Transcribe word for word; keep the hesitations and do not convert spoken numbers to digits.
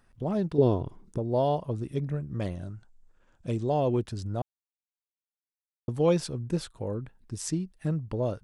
Blind law, the law of the ignorant man, a law which is not the voice of discord, deceit, and blood.